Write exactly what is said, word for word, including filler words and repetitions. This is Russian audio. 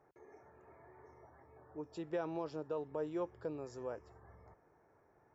у тебя можно долбоебка назвать